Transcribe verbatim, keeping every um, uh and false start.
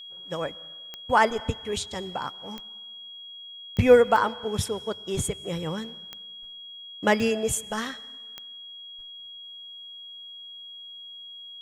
Lord, quality Christian ba ako? Pure ba ang puso ko't isip ngayon? Malinis ba?